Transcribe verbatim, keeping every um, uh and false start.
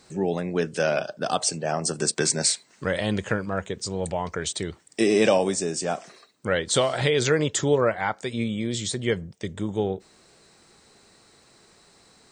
rolling with the the ups and downs of this business. Right, and the current market's a little bonkers too. It, it always is, yeah. Right. So, hey, is there any tool or app that you use? You said you have the Google